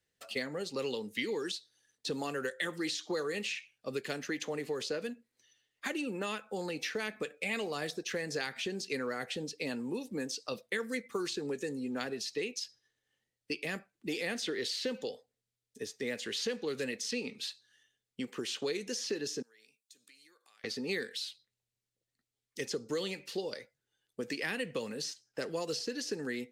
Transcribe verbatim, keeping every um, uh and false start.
cameras, let alone viewers, to monitor every square inch of the country twenty-four seven? How do you not only track but analyze the transactions, interactions, and movements of every person within the United States? The, amp- the answer is simple. It's, the answer is simpler than it seems. You persuade the citizenry to be your eyes and ears. It's a brilliant ploy, with the added bonus that while the citizenry